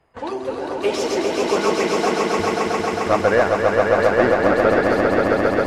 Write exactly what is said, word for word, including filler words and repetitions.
Ese es el chico no peludo. Buenas tardes.